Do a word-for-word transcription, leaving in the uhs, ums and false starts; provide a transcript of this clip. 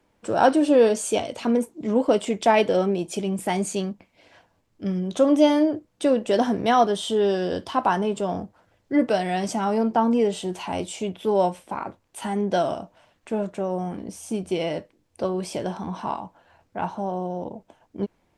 主要就是写他们如何去摘得米其林三星。嗯，中间就觉得很妙的是，他把那种日本人想要用当地的食材去做法餐的这种细节都写得很好。然后。